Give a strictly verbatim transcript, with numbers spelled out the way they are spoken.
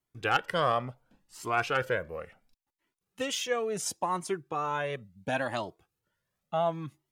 dot com slash iFanboy. This show is sponsored by BetterHelp. Um,